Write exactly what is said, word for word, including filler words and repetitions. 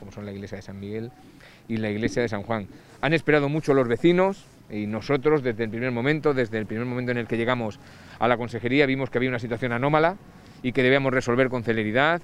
como son la iglesia de San Miguel y la iglesia de San Juan. Han esperado mucho los vecinos y nosotros desde el primer momento, desde el primer momento en el que llegamos a la consejería, vimos que había una situación anómala y que debíamos resolver con celeridad.